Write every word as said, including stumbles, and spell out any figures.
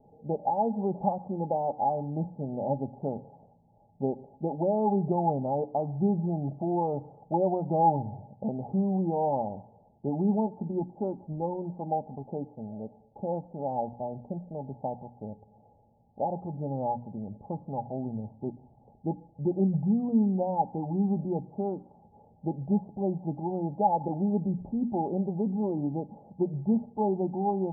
that as we're talking about our mission as a church, that, that where are we going, our, our vision for where we're going and who we are, that we want to be a church known for multiplication, that's characterized by intentional discipleship, radical generosity, and personal holiness, that, that, that in doing that, that we would be a church that displays the glory of God, that we would be people individually that, that display the glory of